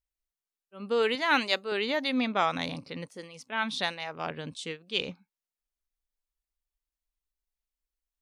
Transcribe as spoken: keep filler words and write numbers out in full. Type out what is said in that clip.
Från början, jag började ju min bana egentligen i tidningsbranschen när jag var runt tjugo.